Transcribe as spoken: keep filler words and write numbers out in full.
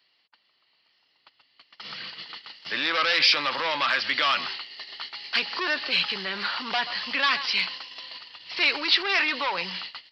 The liberation of Roma has begun. I could have taken them, but grazie. Say, which way are you going?